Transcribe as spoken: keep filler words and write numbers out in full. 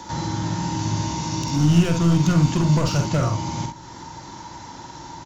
Я твой дом труба шатал.